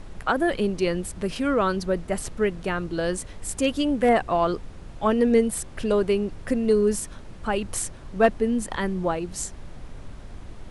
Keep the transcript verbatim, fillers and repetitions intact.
Other Indians, the Hurons, were desperate gamblers, staking their all: ornaments, clothing, canoes, pipes, weapons, and wives.